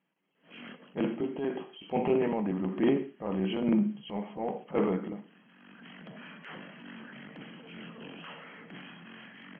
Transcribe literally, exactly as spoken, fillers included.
Elle peut être spontanément développée par les jeunes enfants aveugles.